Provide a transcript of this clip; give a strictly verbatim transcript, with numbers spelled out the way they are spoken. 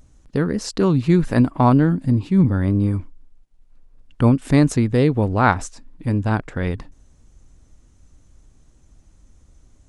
There is still youth and honor and humor in you. Don't fancy they will last in that trade.